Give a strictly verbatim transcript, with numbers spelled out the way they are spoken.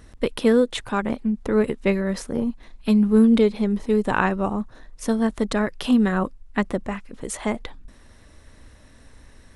But Kilch caught it and threw it vigorously, and wounded him through the eyeball, so that the dart came out at the back of his head.